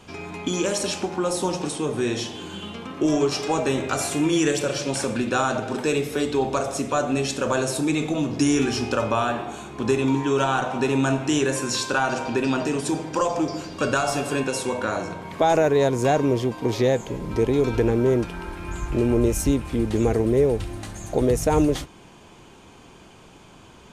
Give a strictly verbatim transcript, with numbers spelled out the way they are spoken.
E estas populações, por sua vez, hoje podem assumir esta responsabilidade por terem feito ou participado neste trabalho, assumirem como deles o trabalho, poderem melhorar, poderem manter essas estradas, poderem manter o seu próprio pedaço em frente à sua casa. Para realizarmos o projeto de reordenamento no município de Marromeu, começamos